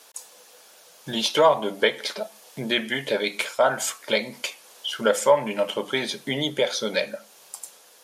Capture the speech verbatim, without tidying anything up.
L'histoire de Bechtle débute avec Ralph Klenk sous la forme d'une entreprise unipersonnelle.